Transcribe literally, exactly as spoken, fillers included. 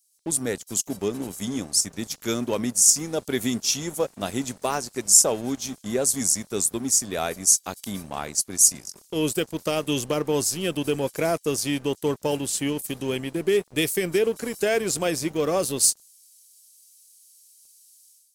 Os médicos cubanos vinham se dedicando à medicina preventiva na rede básica de saúde e às visitas domiciliares a quem mais precisa. Os deputados Barbosinha, do Democratas, e doutor Paulo Ciufi, do M D B, defenderam critérios mais rigorosos